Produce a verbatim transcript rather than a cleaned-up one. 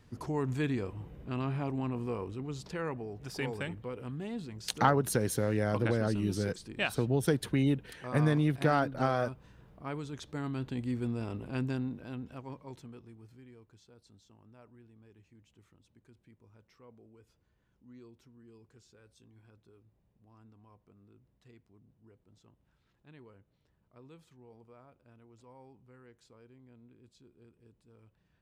record video, and I had one of those. It was terrible. The same quality, thing, but amazing stuff. I would say so. Yeah, okay. The way I use it. Yeah. So we'll say Tweed, uh, and then you've got. And, uh, uh, I was experimenting even then, and then and ultimately with video cassettes and so on. That really made a huge difference because people had trouble with reel-to-reel cassettes, and you had to wind them up, and the tape would rip and so on. Anyway, I lived through all of that, and it was all very exciting, and it's it. it uh,